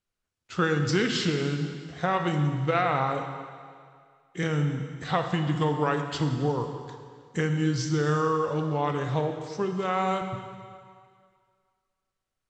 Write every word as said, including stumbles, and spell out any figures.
transition, having that and having to go right to work. And is there a lot of help for that?